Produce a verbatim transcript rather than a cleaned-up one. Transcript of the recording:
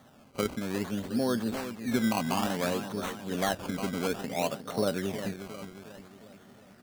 posting revisions, more just getting my mind right, just relaxing from the rest of all the clutter.